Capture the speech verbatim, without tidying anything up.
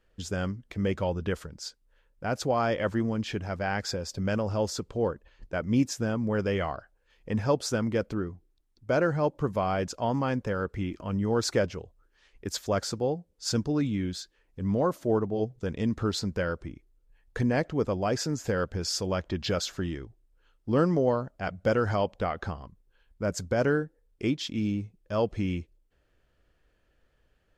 them can make all the difference. That's why everyone should have access to mental health support that meets them where they are and helps them get through. BetterHelp provides online therapy on your schedule. It's flexible, simple to use, and more affordable than in-person therapy. Connect with a licensed therapist selected just for you. Learn more at better help dot com. That's better, H E L P